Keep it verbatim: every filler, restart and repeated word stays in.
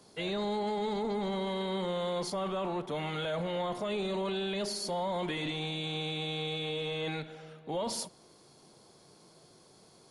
إن صبرتم لهو خير للصابرين.